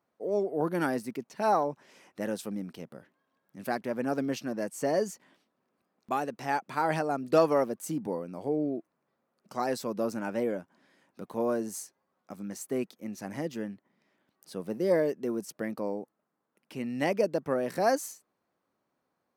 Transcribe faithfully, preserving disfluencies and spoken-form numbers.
all organized. You could tell that it was from Yom Kippur. In fact, we have another Mishnah that says, by the par helam dover of a tzibor, and the whole Klal Yisrael does an Aveira because of a mistake in Sanhedrin. So over there, they would sprinkle Kineged the Pareches,